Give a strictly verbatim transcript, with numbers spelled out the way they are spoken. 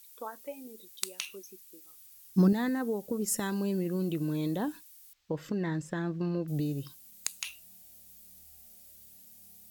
toată energia pozitiva. Munaana bw'okubisaamu emirundi mwenda ofuna nsanvu mu bbiri.